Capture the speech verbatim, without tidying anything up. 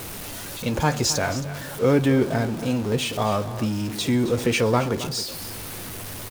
In Pakistan, Urdu and English are the two official languages.